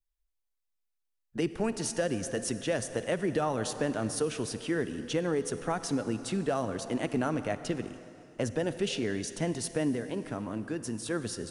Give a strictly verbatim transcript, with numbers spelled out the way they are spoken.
They point to studies that suggest that every dollar spent on Social Security generates approximately two dollars in economic activity, as beneficiaries tend to spend their income on goods and services